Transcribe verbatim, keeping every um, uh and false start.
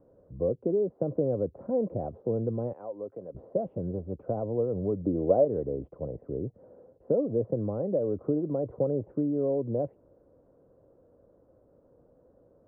book, it is something of a time capsule into my outlook and obsessions as a traveler and would-be writer at age twenty-three. So, this in mind, I recruited my twenty-three-year-old nephew